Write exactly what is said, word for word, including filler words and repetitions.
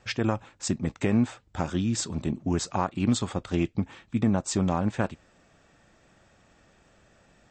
Hersteller sind mit Genf, Paris und den U S A ebenso vertreten wie die nationalen Fertig